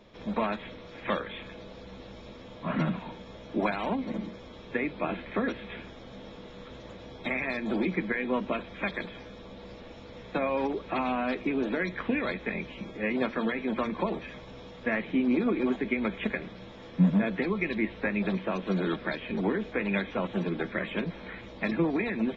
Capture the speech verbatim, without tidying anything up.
bust first? Well, they bust first. And we could very well bust second. So uh, it was very clear, I think, uh, you know, from Reagan's own quote, that he knew it was a game of chicken. Mm-hmm. That they were going to be spending themselves into the depression. We're spending ourselves into the depression. And who wins